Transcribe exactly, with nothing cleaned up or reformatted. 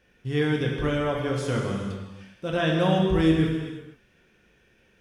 Hear the prayer of your servant, that I know pray